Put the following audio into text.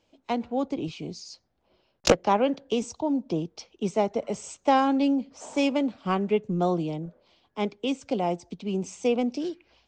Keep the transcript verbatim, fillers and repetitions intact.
and water issues. The current Eskom debt is at an astounding seven hundred million and escalates between seventy